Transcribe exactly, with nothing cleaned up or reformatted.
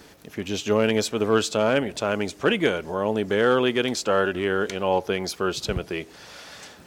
If you're just joining us for the first time, your timing's pretty good. We're only barely getting started here in all things First Timothy.